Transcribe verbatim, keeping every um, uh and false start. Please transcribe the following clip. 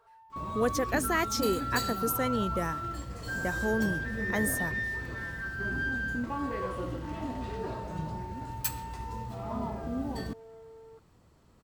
Wace ƙasa ce aka fi sani da Dahomey? Ansa.